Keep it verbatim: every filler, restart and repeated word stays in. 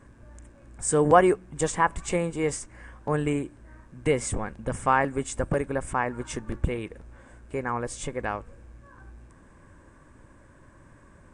So what you just have to change is only this one, the file which the particular file which should be played. Okay, now let's check it out.